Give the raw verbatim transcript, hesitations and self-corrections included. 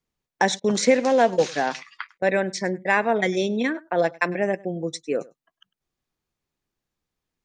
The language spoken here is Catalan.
Es conserva la boca per on s'entrava la llenya a la cambra de combustió.